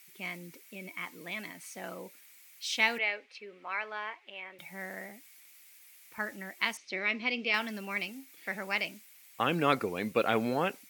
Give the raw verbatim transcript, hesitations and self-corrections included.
weekend in Atlanta. So shout out to Marla and her partner Esther. I'm heading down in the morning for her wedding. I'm not going, but I want